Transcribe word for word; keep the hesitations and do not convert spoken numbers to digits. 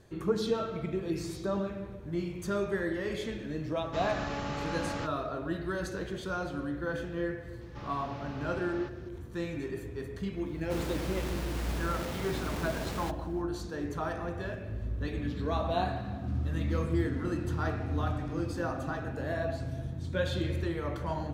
Push up, you can do a stomach, knee, toe variation and then drop back. So that's uh, a regressed exercise or regression there. Um, another thing that if, if people, you notice they can't, they're up here, so they don't have that strong core to stay tight like that, they can just drop back and then go here and really tight, lock the glutes out, tighten up the abs, especially if they are prone